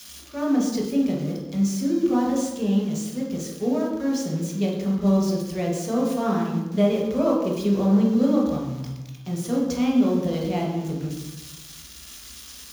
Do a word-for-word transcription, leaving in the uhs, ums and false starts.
Promised to think of it, and soon brought a skein as thick as four persons, yet composed of thread so fine that it broke if you only blew upon it, and so tangled that it had neither